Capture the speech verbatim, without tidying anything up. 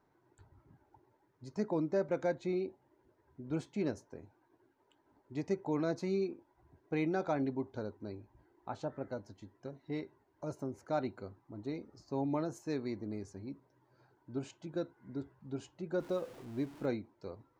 जिथे कोणत्याही प्रकारची दृष्टी नसते, जिथे कोणाचीही प्रेरणा कारणीभूत ठरत नाही, अशा प्रकारचं चित्त हे असंस्कारिक म्हणजे सौमनस्य वेदनेसहित दृष्टिगत दृष्टिगत विप्रयुक्त